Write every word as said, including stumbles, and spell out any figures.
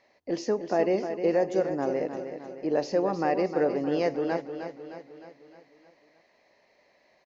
El seu pare era jornaler i la seva mare provenia d'una família de classe mitjana.